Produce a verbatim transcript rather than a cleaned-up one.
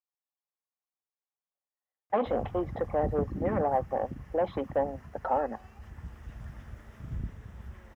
Agent Keyes took out his neuralizer, fleshy thing, the coroner.